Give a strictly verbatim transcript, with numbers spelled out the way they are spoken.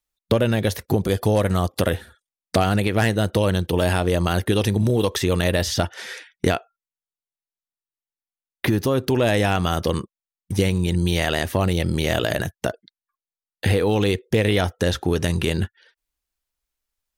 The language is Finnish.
todennäköisesti kumpikin koordinaattori tai ainakin vähintään toinen tulee häviämään. Että kyllä tosi niin muutoksia on edessä ja kyllä toi tulee jäämään ton jengin mieleen, fanien mieleen, että he oli periaatteessa kuitenkin